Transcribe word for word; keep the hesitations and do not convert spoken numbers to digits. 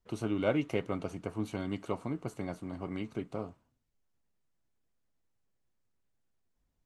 tu celular y que de pronto así te funcione el micrófono y pues tengas un mejor micro y todo.